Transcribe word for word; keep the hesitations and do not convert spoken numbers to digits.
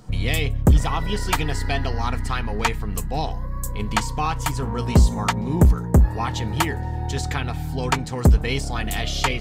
N B A, he's obviously going to spend a lot of time away from the ball. In these spots, he's a really smart mover. Watch him here, just kind of floating towards the baseline as Shai